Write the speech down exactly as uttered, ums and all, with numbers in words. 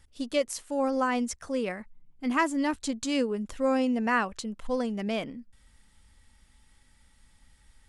he gets four lines clear and has enough to do in throwing them out and pulling them in.